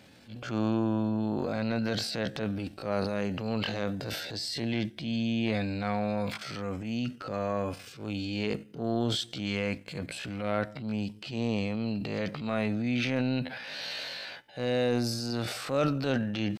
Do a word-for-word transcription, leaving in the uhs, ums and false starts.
to another setup because I don't have the facility. And now after a week of post capsulotomy came that my vision has further